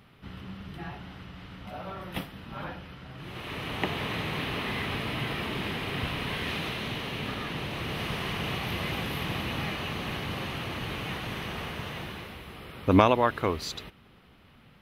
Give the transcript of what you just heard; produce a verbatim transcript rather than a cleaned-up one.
The Malabar Coast.